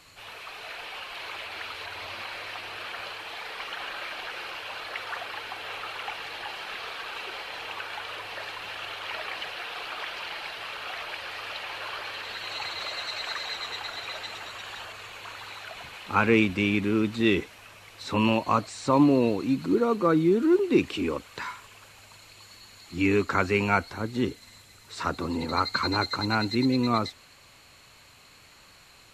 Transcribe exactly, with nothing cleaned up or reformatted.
歩いているうち、その暑さもいくらか緩んできよった。夕風が立ち、里にはかなかなゼミが